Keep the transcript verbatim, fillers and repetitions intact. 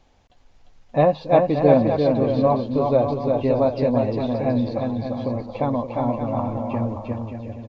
S. epidermis does not possess the gelatinase enzyme, so it cannot harmonize gelatin.